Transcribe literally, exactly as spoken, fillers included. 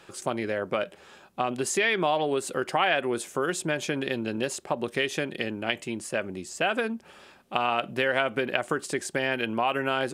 It's funny there, but um, the C I A model was, or triad was first mentioned in the NIST publication in nineteen seventy-seven. Uh, there have been efforts to expand and modernize